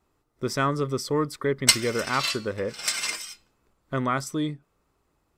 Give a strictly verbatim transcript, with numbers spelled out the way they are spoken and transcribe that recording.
the sounds of the sword scraping together after the hit, and lastly,